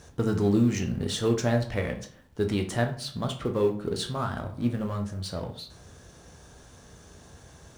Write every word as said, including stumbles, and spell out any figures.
but the delusion is so transparent that the attempts must provoke a smile even among themselves.